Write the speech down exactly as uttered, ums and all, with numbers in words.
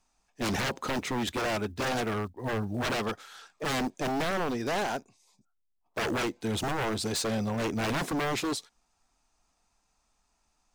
and help countries get out of debt or, or whatever. And, and not only that, but wait, there's more, as they say in the late night infomercials.